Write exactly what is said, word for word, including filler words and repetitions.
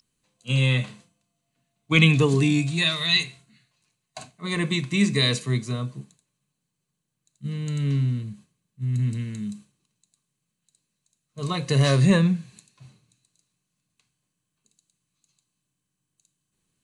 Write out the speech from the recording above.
Yeah. Winning the league. Yeah, right. How are we going to beat these guys, for example? Hmm. Mm-hmm. I'd like to have him.